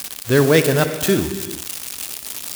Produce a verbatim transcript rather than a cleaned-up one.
They're waking up too.